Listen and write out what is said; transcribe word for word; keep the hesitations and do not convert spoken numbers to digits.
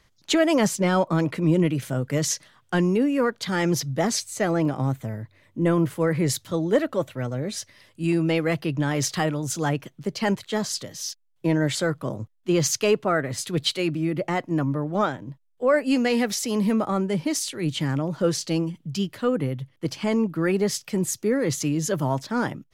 Joining us now on Community Focus, a New York Times best-selling author known for his political thrillers. You may recognize titles like The Tenth Justice, Inner Circle, The Escape Artist, which debuted at number one. Or you may have seen him on the History Channel hosting Decoded, the ten greatest conspiracies of all time.